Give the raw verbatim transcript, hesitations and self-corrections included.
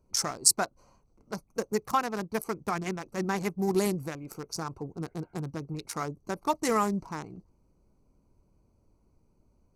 Tros, but they're kind of in a different dynamic. They may have more land value, for example, in a, in, in a big metro. They've got their own pain.